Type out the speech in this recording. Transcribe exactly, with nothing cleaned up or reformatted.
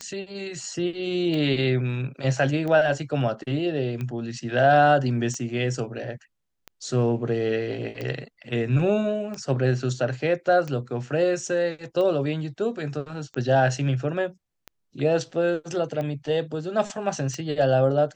Sí, sí, mm, me salió igual así como a ti, de en publicidad, investigué sobre, sobre eh, Nu, sobre sus tarjetas, lo que ofrece, todo lo vi en YouTube, entonces pues ya así me informé. Y ya después la tramité pues de una forma sencilla, la verdad